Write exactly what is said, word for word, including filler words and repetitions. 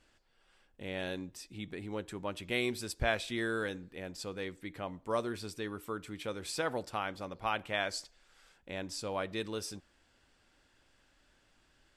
And he he went to a bunch of games this past year, and, and so they've become brothers, as they referred to each other several times on the podcast. And so I did listen.